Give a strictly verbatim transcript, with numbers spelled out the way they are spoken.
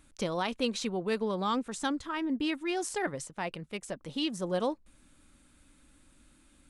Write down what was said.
Still, I think she will wiggle along for some time and be of real service if I can fix up the heaves a little.